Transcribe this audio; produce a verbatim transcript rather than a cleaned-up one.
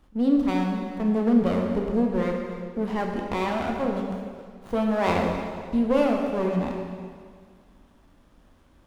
Meantime, from the window, the bluebird, who held the air of a lynx, sang aloud, "Beware, Fiorina!"